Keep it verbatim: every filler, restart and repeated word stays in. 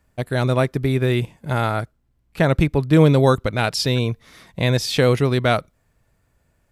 background. They like to be the uh, kind of people doing the work but not seen. And this show is really about